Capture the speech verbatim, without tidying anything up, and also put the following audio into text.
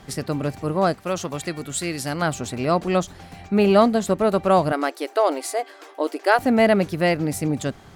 τον Πρωθυπουργό εκπρόσωπος τύπου του ΣΥΡΙΖΑ Νάσος Ηλιόπουλος, μιλώντας στο πρώτο πρόγραμμα, και τόνισε ότι κάθε μέρα με κυβέρνηση Μητσοτάκη